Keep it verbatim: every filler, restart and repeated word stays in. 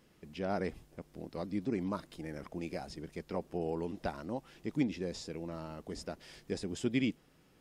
appunto addirittura in macchina in alcuni casi perché è troppo lontano, e quindi ci deve essere, una, questa, deve essere questo diritto.